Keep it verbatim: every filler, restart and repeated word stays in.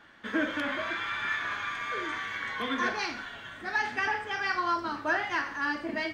Oke, coba sekarang siapa yang mau ngomong? Boleh nggak uh, ceritain